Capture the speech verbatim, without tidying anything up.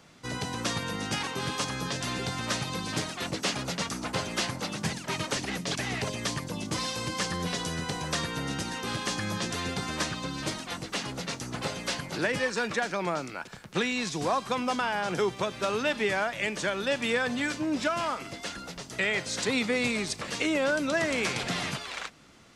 Ladies and gentlemen, please welcome the man who put the Libya into Olivia Newton-John. It's T V's Ian Lee.